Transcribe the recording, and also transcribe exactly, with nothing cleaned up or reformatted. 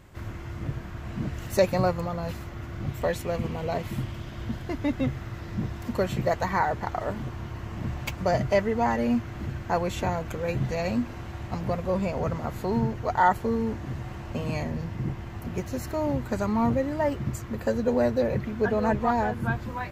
Second love of my life. First love of my life. Of course, you got the higher power. But everybody, I wish y'all a great day. I'm going to go ahead and order my food, our food, and get to school because I'm already late because of the weather and people don't know how to drive.